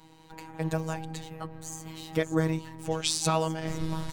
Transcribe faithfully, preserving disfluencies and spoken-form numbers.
Candlelight. Get ready for Salome.